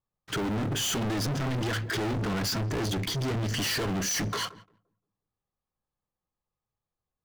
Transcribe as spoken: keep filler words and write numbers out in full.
Tones sont des intermédiaires clés dans la synthèse de Kiliani-Fischer de sucre.